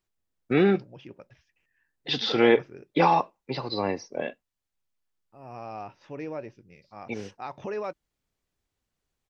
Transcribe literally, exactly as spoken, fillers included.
うん。面白かったです。ちょっと見たことありまそれ、す？いや、見たことないですね。ああー、それはですね、あうん。あ、これは